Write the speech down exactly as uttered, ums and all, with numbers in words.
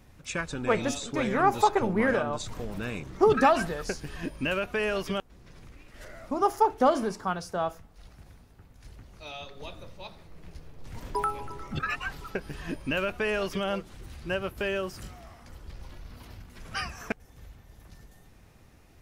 Wait, this, dude, you're a fucking weirdo. Who does this? Never fails, man. Who the fuck does this kind of stuff? Uh, what the fuck? Never fails, man. Never fails.